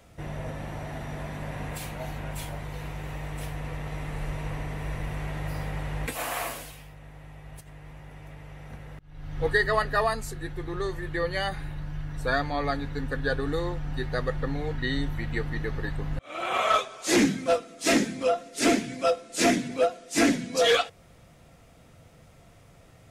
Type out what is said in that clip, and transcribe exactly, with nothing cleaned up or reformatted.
Oke kawan-kawan, segitu dulu videonya. Saya mau lanjutin kerja dulu. Kita bertemu di video-video berikutnya.